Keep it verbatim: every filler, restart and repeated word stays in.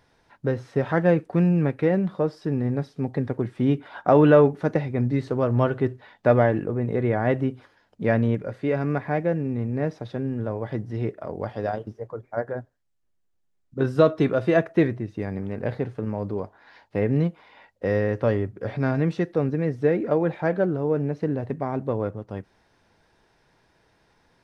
بس حاجة يكون مكان خاص ان الناس ممكن تاكل فيه، او لو فاتح جنبيه سوبر ماركت تبع الاوبن اريا عادي. يعني يبقى فيه اهم حاجة ان الناس، عشان لو واحد زهق او واحد عايز ياكل حاجة. بالظبط، يبقى فيه اكتيفيتيز يعني من الاخر في الموضوع. فاهمني؟ آه طيب احنا هنمشي التنظيم ازاي؟ اول حاجة اللي هو الناس اللي هتبقى على البوابة. طيب